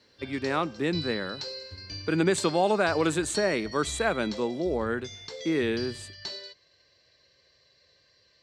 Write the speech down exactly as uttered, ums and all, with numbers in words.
You down, been there. But in the midst of all of that, what does it say? Verse seven, the Lord is